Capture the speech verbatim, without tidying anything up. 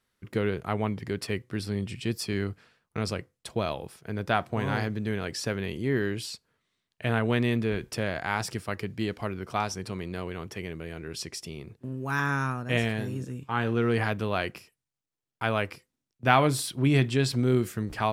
go to, I wanted to go take Brazilian Jiu-Jitsu when I was like twelve. And at that point oh. I had been doing it like seven, eight years. And I went in to, to ask if I could be a part of the class. And they told me, no, we don't take anybody under sixteen. Wow. That's and crazy. I literally had to like, I like, that was, we had just moved from California